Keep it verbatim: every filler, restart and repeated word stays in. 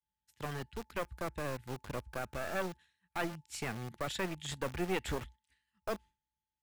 strony tu kropka p w kropka p l. Alicja Mikłaszewicz, dobry wieczór.